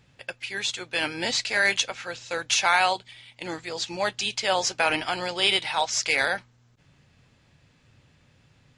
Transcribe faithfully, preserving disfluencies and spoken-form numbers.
appears to have been a miscarriage of her third child and reveals more details about an unrelated health scare.